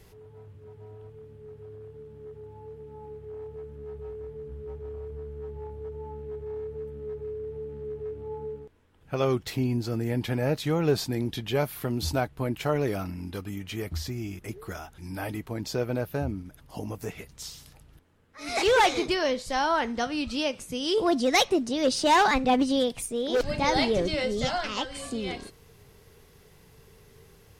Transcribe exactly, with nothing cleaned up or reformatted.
Hello, teens on the internet. You're listening to Jeff from Snack Point Charlie on W G X C Acra ninety point seven F M, home of the hits. Would you like to do a show on W G X C? Would you like to do a show on W G X C? Would you like to do a show on W G X C?